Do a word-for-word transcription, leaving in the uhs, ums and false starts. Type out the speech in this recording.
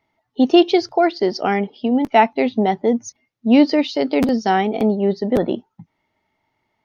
He teaches courses on human factors methods, user-centered design and usability.